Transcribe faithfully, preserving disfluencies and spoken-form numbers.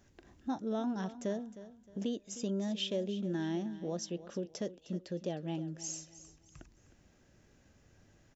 Not long after, lead singer Shirley Nye was recruited into their ranks.